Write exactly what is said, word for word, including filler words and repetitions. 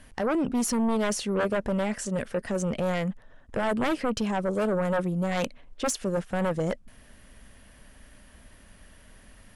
I wouldn't be so mean as to rig up an accident for Cousin Anne, though I'd like her to have a little one every night, just for the fun of it.